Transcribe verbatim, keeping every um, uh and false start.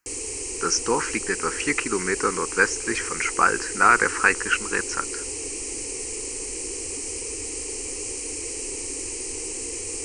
Das Dorf liegt etwa vier Kilometer nordwestlich von Spalt nahe der fränkischen Rezat.